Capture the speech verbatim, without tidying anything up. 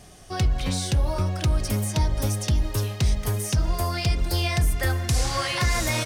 Пришел, крутится пластинки, танцует не с тобой.